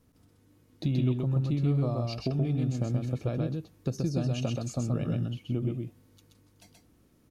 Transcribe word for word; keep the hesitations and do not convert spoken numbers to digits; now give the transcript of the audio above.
Die Lokomotive war stromlinienförmig verkleidet, das Design stammte von Raymond Loewy.